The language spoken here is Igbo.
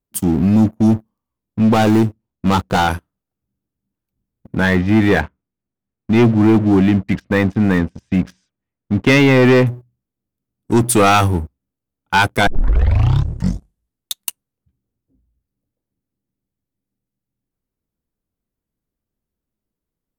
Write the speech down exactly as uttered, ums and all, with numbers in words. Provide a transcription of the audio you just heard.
otu nnukwu mgbali maka Nigeria n'egwuregwu Olympics nineteen ninety-six nke nyere otu ahụ aka